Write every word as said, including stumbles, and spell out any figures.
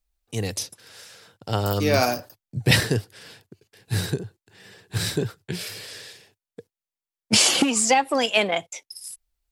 in it. Um, yeah. He's definitely in it.